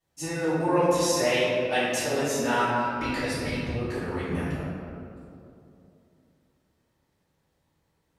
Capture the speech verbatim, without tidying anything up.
in the world to say until it's not, because people are going to remember.